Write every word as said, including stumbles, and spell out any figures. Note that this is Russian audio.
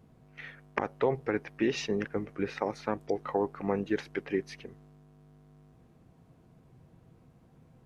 Потом пред песенниками поплясал сам полковой командир с Петрицким.